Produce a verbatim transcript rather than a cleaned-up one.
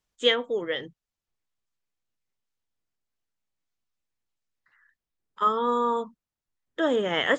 监护人。哦，对耶，而